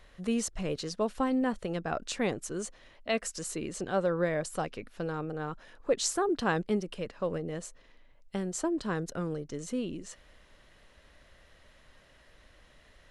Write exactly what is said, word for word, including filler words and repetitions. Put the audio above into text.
These pages will find nothing about trances, ecstasies, and other rare psychic phenomena, which sometimes indicate holiness, and sometimes only disease.